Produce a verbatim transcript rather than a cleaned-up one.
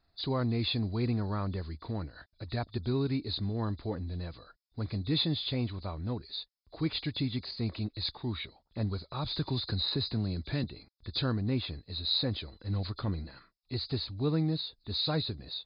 To our nation waiting around every corner, adaptability is more important than ever. When conditions change without notice, quick strategic thinking is crucial, and with obstacles consistently impending, determination is essential in overcoming them. It's this willingness, decisiveness,